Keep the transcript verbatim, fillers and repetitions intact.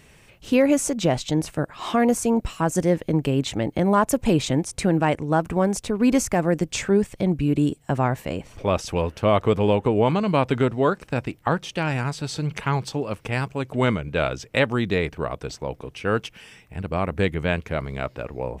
Hear his suggestions for harnessing positive engagement and lots of patience to invite loved ones to rediscover the truth and beauty of our faith. Plus, we'll talk with a local woman about the good work that the Archdiocesan Council of Catholic Women does every day throughout this local church, and about a big event coming up that will